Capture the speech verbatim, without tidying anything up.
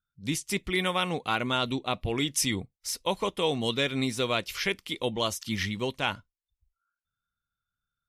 disciplinovanú armádu a políciu s ochotou modernizovať všetky oblasti života.